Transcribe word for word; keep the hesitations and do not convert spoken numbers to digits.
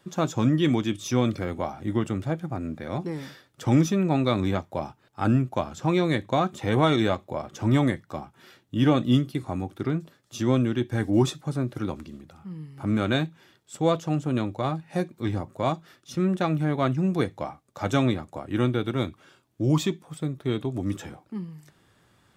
차 전기 모집 지원 결과 이걸 좀 살펴봤는데요. 네. 정신건강의학과, 안과, 성형외과, 재활의학과, 정형외과 이런 인기 과목들은 지원율이 백오십 퍼센트를 넘깁니다. 음. 반면에 소아청소년과, 핵의학과, 심장혈관 흉부외과, 가정의학과 이런 데들은 오십 퍼센트에도 못 미쳐요. 음.